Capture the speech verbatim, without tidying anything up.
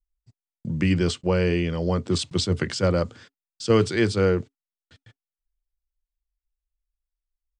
be this way, and I want this specific setup. So it's it's a